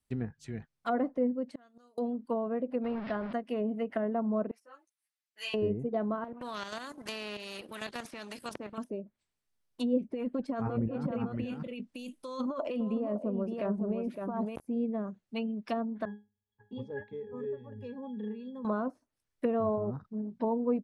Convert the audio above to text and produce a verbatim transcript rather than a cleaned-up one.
Dime, sigue. Ahora estoy escuchando un cover que me encanta, que es de Carla Morrison, de- Sí. se llama Almohada, de una canción de José José. Y estoy Ah, escuchando en mira, ah, repeat, mira. repeat todo el día esa música. Me fascina, me encanta. Y O sea está que, corto porque es eh, un reel nomás, pero ajá. mm, pongo y